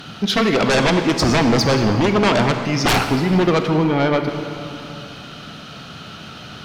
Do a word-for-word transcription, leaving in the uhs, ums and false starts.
Entschuldige, aber er war mit ihr zusammen, das weiß ich noch. Nee, genau, er hat diese ProSieben Moderatorin geheiratet.